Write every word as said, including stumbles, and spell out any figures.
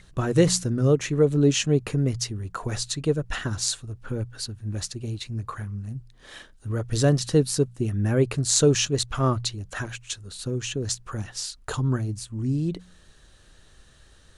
By this, the Military Revolutionary Committee requests to give a pass for the purpose of investigating the Kremlin. The representatives of the American Socialist Party attached to the socialist press, comrades Reed